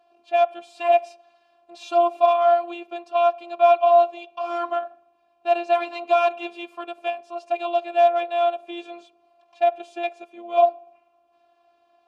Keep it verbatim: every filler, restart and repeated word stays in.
in chapter six. And so far, we've been talking about all of the armor. That is everything God gives you for defense. Let's take a look at that right now in Ephesians chapter six, if you will.